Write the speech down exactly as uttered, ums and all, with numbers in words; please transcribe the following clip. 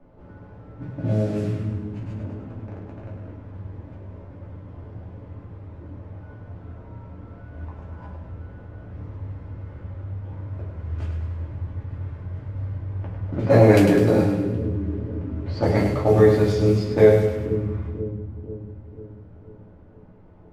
I think I'm gonna get the second cold resistance too.